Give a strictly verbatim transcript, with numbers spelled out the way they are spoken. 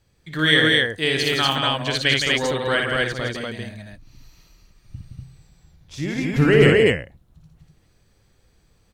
Greer, Greer is, is phenomenal. Just makes the world bright, bright, bright by being in it. Judy Greer.